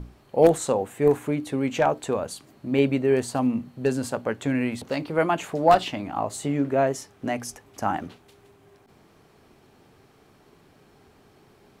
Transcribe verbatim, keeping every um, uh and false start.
Also, feel free to reach out to us. Maybe there is some business opportunities. Thank you very much for watching. I'll see you guys next time.